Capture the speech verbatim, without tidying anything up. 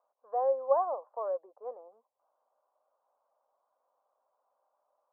Very well for a beginning.